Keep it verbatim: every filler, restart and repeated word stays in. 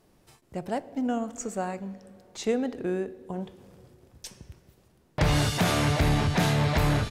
Da bleibt mir nur noch zu sagen, tschö mit Ö und